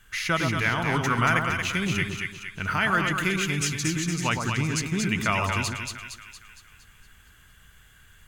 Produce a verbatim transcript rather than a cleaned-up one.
shutting down or dramatically changing, and higher education institutions like Virginia's community colleges